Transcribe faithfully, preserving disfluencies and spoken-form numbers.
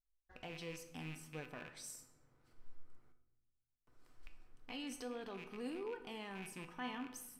edges and slivers. I used a little glue and some clamps